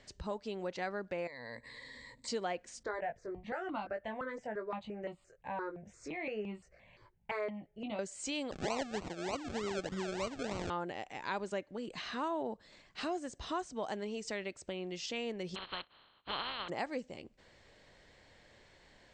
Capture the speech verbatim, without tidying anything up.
poking whichever bear to like start up some drama. But then when I started watching this um, series and, you know, seeing all this luxury that he lived around, I was like, wait, how, how is this possible? And then he started explaining to Shane that he was like, and everything.